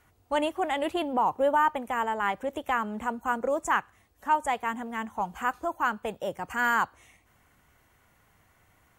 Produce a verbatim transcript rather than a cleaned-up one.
วันนี้คุณอนุทินบอกด้วยว่าเป็นการละลายพฤติกรรมทำความรู้จักเข้าใจการทำงานของพรรคเพื่อความเป็นเอกภาพ